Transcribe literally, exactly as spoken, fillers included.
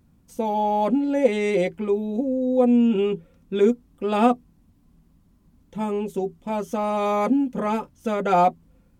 สอนเลขล้วนลึกลับทั้งสุภาษานพระสดับ